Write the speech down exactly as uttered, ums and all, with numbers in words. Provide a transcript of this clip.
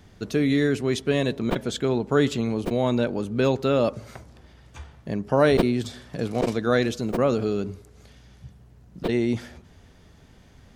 The two years we spent at the Memphis School of Preaching was one that was built up and praised as one of the greatest in the brotherhood. The